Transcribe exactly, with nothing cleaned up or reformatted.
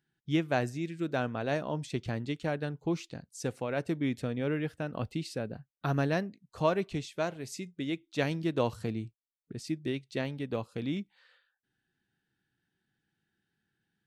یه وزیری رو در ملأ عام شکنجه کردن، کشتن. سفارت بریتانیا رو ریختن آتیش زدن. عملاً کار کشور رسید به یک جنگ داخلی. رسید به یک جنگ داخلی